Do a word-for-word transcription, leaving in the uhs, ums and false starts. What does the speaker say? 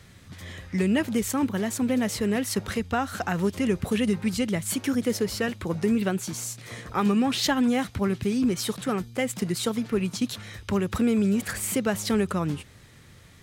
Le neuf décembre, l'Assemblée nationale se prépare à voter le projet de budget de la sécurité sociale pour deux mille vingt-six. Un moment charnière pour le pays, mais surtout un test de survie politique pour le Premier ministre Sébastien Lecornu.